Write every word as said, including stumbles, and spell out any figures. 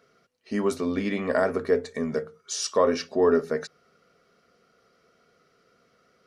He was the leading advocate in the Scottish Court of Exchequer.